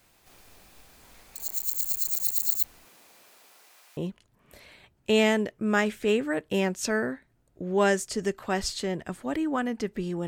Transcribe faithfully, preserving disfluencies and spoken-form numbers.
And my favorite answer was to the question of what he wanted to be when